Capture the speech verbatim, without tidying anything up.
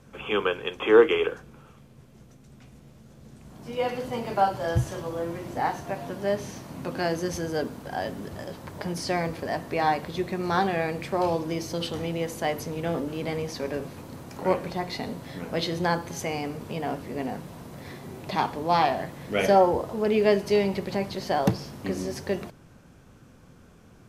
human interrogator. Do you ever think about the civil liberties aspect of this? Because this is a, a, a concern for the F B I, because you can monitor and troll these social media sites and you don't need any sort of court right. protection, right. which is not the same, you know, if you're going to tap a wire. Right. So what are you guys doing to protect yourselves? Because mm-hmm. this could...